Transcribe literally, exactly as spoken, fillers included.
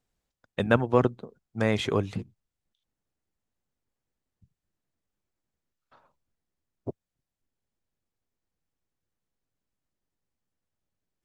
انما برضو ماشي، قول لي.